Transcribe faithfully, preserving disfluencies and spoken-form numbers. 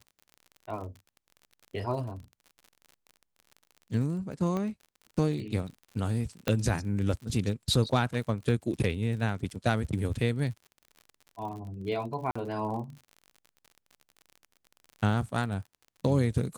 Ờ, vậy thôi hả? Ừ, vậy thôi. Tôi Ừ. kiểu nói đơn giản luật nó chỉ đến sơ qua thôi, còn chơi cụ thể như thế nào thì chúng ta mới tìm hiểu thêm ấy. Ờ, vậy ông có fan được nào không? À, fan à? Tôi thì